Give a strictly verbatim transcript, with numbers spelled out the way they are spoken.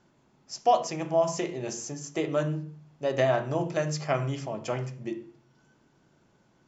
Sport Singapore said in a statement that there are no plans currently for a joint bid